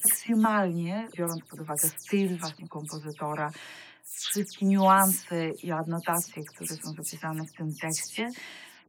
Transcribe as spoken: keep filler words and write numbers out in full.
profesjonalnie, biorąc pod uwagę styl właśnie kompozytora, wszystkie niuanse i adnotacje, które są zapisane w tym tekście,